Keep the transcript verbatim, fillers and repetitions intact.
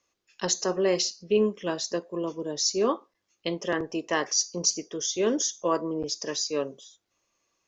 Estableix vincles de col·laboració entre entitats, institucions o administracions.